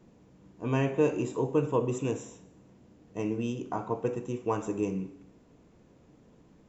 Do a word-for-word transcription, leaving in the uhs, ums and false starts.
America is open for business and we are competitive once again